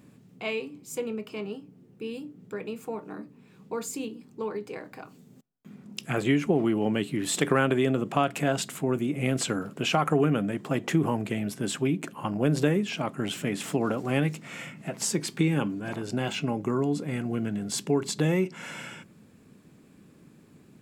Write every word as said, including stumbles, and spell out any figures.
A. Sydney McKinney, B. Brittany Fortner, or C. Lori Derrico? As usual, we will make you stick around to the end of the podcast for the answer. The Shocker women, they played two home games this week. On Wednesdays, Shockers face Florida Atlantic at six p.m. That is National Girls and Women in Sports Day.